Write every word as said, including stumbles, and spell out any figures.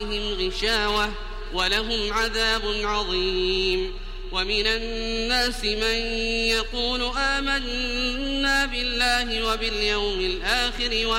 غشاوة ولهم عذاب عظيم. ومن الناس من يقول آمنا بالله وباليوم الآخر